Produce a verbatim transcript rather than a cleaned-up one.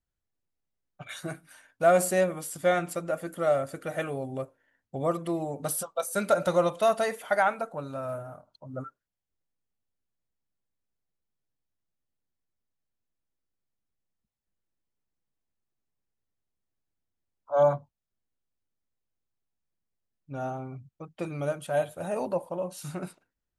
لا بس هي بس فعلا تصدق فكرة فكرة حلوة والله. وبرضو بس بس انت انت جربتها طيب في حاجة عندك ولا ولا لا؟ اه. لا كنت الملاك مش عارف هي اوضه وخلاص.